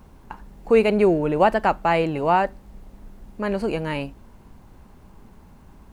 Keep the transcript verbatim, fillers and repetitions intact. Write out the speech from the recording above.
คุยกันอยู่หรือว่าจะกลับไปหรือว่ามันรู้สึกยังไง